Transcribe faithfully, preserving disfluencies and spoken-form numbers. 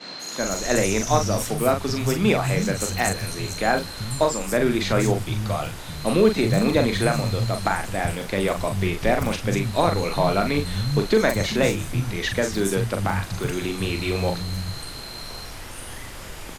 Az elején azzal foglalkozunk, hogy mi a helyzet az ellenzékkel, azon belül is a Jobbikkal. A múlt héten ugyanis lemondott a párt elnöke, Jakab Péter, most pedig arról hallani, hogy tömeges leépítés kezdődött a párt körüli médiumok